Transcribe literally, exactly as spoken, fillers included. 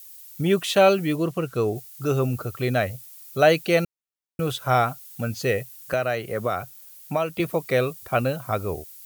म्यूकसाल बिगुरफोरखौ गोहोम खोख्लैनाय लाइकेन प्लानट्सहा मोनसे गाराय एबा माल्टीफकेल थानो हागौ।